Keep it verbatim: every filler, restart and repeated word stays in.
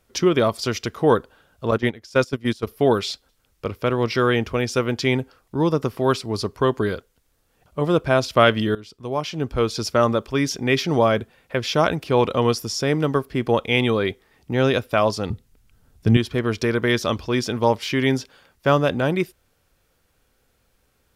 two of the officers to court, alleging excessive use of force, but a federal jury in twenty seventeen ruled that the force was appropriate. Over the past five years, the Washington Post has found that police nationwide have shot and killed almost the same number of people annually, nearly a thousand. The newspaper's database on police-involved shootings found that ninety